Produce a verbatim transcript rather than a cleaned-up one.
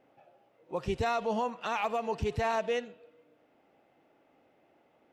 وكتابهم أعظم كتاب